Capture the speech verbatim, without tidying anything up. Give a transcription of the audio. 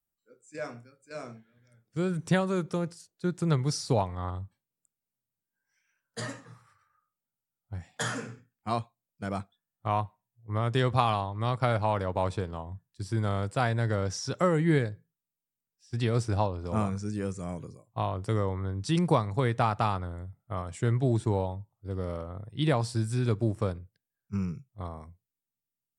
不要这样，不要这样，不是听到这个都就真的很不爽啊！哎，好，来吧，好，我们要第二 part 了，我们要开始好好聊保险了。就是呢，在那个十二月十几二十号的时候，嗯，十几二十号的时候，啊，这个我们金管会大大呢，啊，宣布说这个医疗实支的部分，嗯啊，